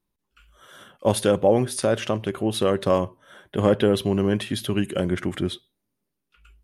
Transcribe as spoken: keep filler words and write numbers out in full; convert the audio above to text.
Aus der Erbauungszeit stammt der große Altar, der heute als Monument historique eingestuft ist.